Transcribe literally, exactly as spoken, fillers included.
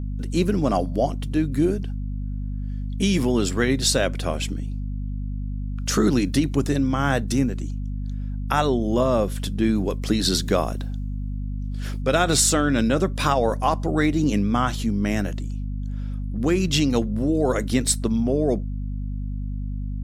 that even when I want to do good, evil is ready to sabotage me. Truly, deep within my identity, I love to do what pleases God. But I discern another power operating in my humanity, waging a war against the moral